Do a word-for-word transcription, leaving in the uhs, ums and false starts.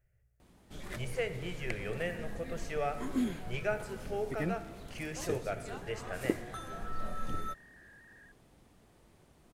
にせんにじゅうよねんの今年はにがつとおかが旧正月でしたね。